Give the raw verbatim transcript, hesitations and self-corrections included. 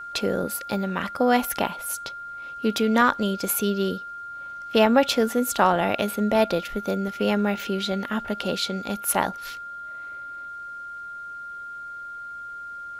Tools in a macOS guest. You do not need a C D. VMware Tools Installer is embedded within the VMware Fusion application itself.